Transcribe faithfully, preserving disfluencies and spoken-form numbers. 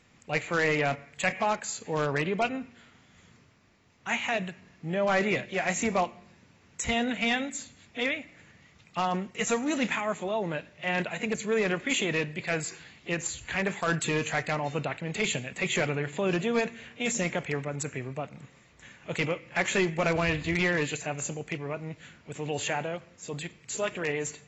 like for a uh, checkbox or a radio button, I had no idea. Yeah, I see about ten hands, maybe. Um, it's a really powerful element, and I think it's really underappreciated because it's kind of hard to track down all the documentation. It takes you out of their flow to do it, and you sync a paper button to paper button. Okay, but actually what I wanted to do here is just have a simple paper button with a little shadow. So select erased,